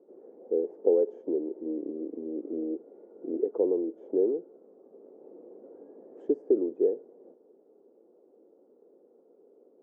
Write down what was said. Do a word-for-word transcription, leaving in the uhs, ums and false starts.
społecznym i, i, i, i ekonomicznym, wszyscy ludzie